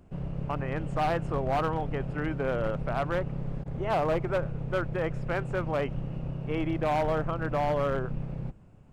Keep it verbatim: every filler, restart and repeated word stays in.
on the inside so the water won't get through the fabric. Yeah, like the, the, the expensive like eighty dollar, one hundred dollar